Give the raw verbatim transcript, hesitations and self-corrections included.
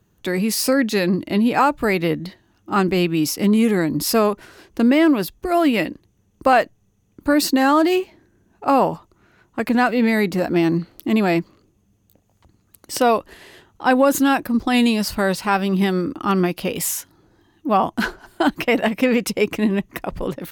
He's surgeon, and he operated on babies in utero. So the man was brilliant. But personality? Oh, I could not be married to that man. Anyway, so I was not complaining as far as having him on my case. Well, okay, that could be taken in a couple different